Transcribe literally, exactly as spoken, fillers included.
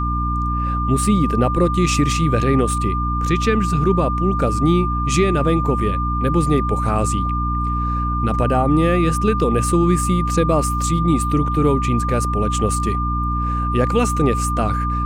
Musí jít naproti širší veřejnosti, přičemž zhruba půlka z ní žije na venkově nebo z něj pochází. Napadá mě, jestli to nesouvisí třeba s třídní strukturou čínské společnosti. Jak vlastně vztah